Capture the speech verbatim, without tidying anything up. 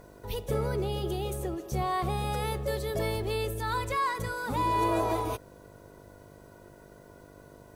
भी तूने ये सोचा है तुझ में भी सौ जादू है।